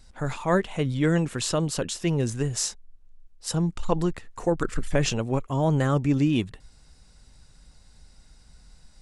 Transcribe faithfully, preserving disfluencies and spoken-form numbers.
Her heart had yearned for some such thing as this, some public corporate profession of what all now believed.